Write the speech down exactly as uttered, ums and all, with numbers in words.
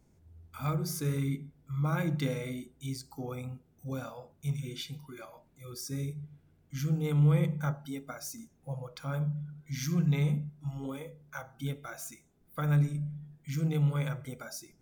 How to say my day is going well in Haitian Creole? You say journée mwen a bien passé. One more time. Journée mwen a bien passé. Finally, journée mwen a bien passé.